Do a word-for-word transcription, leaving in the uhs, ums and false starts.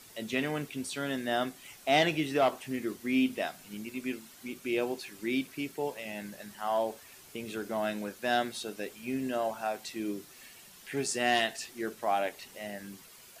and genuine concern in them, and it gives you the opportunity to read them. And you need to be, be able to read people and, and how things are going with them so that you know how to present your product and